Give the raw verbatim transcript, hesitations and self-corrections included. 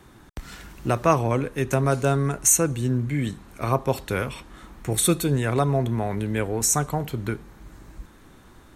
La parole est à Madame Sabine Buis, rapporteure, pour soutenir l'amendement numéro cinquante-deux.